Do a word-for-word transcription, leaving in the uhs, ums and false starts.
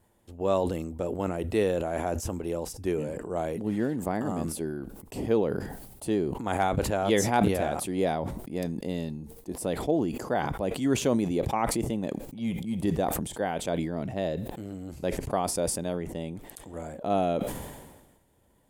welding, but when I did, I had somebody else to do yeah. it, right? Well, your environments um, are killer, too. My habitats? Yeah, your habitats yeah. are, yeah. And, and it's like, holy crap. Like, you were showing me the epoxy thing that you, you did that from scratch out of your own head, mm. like the process and everything. Right. Uh,